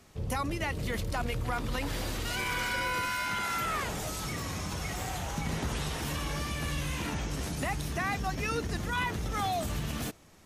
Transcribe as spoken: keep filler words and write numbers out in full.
Tell me that's your stomach rumbling. Next time I'll use the drive-thru!